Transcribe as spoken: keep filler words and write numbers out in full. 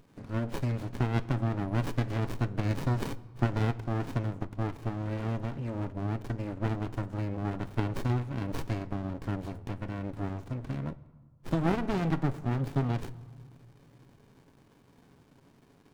That seems attractive on a risk-adjusted basis for that portion of the portfolio that you would want to be relatively more defensive and stable in terms of dividend growth and payment. So where did they underperform so much?